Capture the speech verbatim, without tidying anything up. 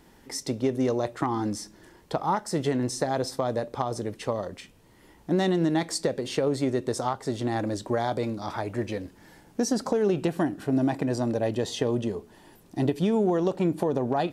to give the electrons to oxygen and satisfy that positive charge. And then in the next step, it shows you that this oxygen atom is grabbing a hydrogen. This is clearly different from the mechanism that I just showed you. And if you were looking for the right